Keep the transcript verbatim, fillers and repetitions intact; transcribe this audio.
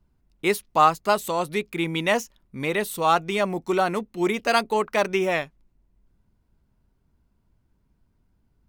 ਇਸ ਪਾਸਤਾ ਸਾਸ ਦੀ ਕ੍ਰੀਮੀਨੈੱਸ ਮੇਰੇ ਸੁਆਦ ਦੀਆਂ ਮੁਕੁਲਾਂ ਨੂੰ ਪੂਰੀ ਤਰ੍ਹਾਂ ਕੋਟ ਕਰਦੀ ਹੈ।